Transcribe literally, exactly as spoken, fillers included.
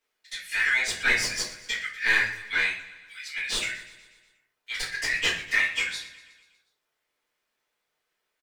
to various places to prepare the way for his ministry, but a potentially dangerous.